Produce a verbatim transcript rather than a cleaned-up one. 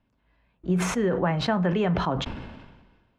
一次晚上的练跑